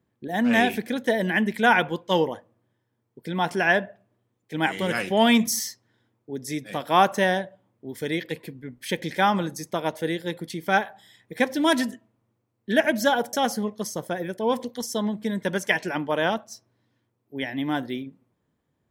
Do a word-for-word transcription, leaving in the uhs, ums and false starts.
لانها أي. فكرتها ان عندك لاعب وتطوره، وكل ما تلعب كل ما يعطونك بوينتس وتزيد أي. طاقاته وفريقك بشكل كامل تزيد طاقات فريقك وشي. فكابتن ماجد لعب زائد اساسي هو القصه، فاذا طورت القصه ممكن انت بس قاعد تلعب مباريات ويعني ما ادري